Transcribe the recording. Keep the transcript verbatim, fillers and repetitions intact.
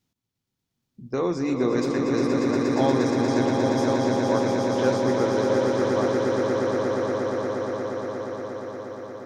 Those egoistic businessmen always consider themselves important just because they